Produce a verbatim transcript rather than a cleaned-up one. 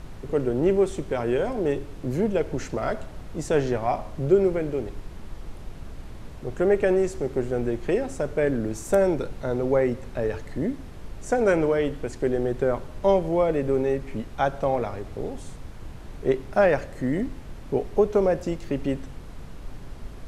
un code de niveau supérieur, mais vu de la couche Mac, il s'agira de nouvelles données. Donc le mécanisme que je viens de décrire s'appelle le Send and Wait A R Q. Send and Wait parce que l'émetteur envoie les données puis attend la réponse. Et A R Q pour Automatic Repeat